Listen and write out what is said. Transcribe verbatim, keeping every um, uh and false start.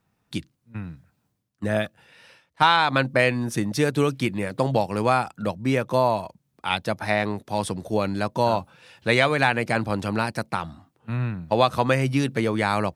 กิจนะถ้ามันเป็นสินเชื่อธุรกิจเนี่ยต้องบอกเลยว่าดอกเบี้ยก็อาจจะแพงพอสมควรแล้วก็ระยะเวลาในการผ่อนชำระจะต่ำเพราะว่าเขาไม่ให้ยืดไปยาวๆหรอก